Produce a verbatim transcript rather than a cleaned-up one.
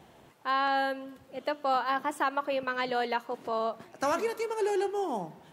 Um, ito po, uh, kasama ko yung mga lola ko po. Tawagin natin yung mga lola mo.